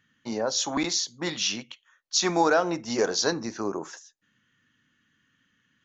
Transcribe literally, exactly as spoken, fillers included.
Almanya, Swis, Biljik d timura i d-yerzan di Turuft.